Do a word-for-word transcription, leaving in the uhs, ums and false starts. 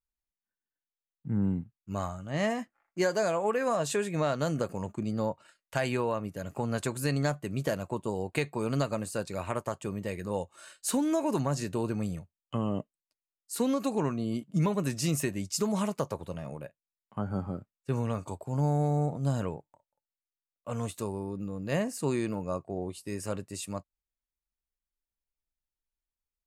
うん。まあね。いや、だから俺は正直まあなんだこの国の対応はみたいな、こんな直前になってみたいなことを結構世の中の人たちが腹立っちゃうみたいけど、そんなことマジでどうでもいいんよ。うん。そんなところに今まで人生で一度も腹立ったことないよ、俺。はいはいはい。でもなんかこの、なんやろ、あの人のね、そういうのがこう否定されてしまっ